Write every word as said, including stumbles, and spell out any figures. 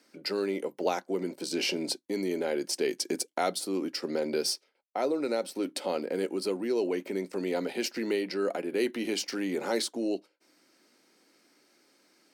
journey of Black women physicians in the United States. It's absolutely tremendous. I learned an absolute ton, and it was a real awakening for me. I'm a history major. I did A P history in high school.